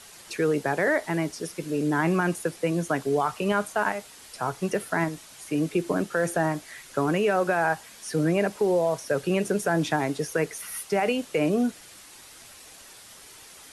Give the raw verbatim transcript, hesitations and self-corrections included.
truly better. And it's just going to be nine months of things like walking outside, talking to friends, seeing people in person, going to yoga, swimming in a pool, soaking in some sunshine, just like steady things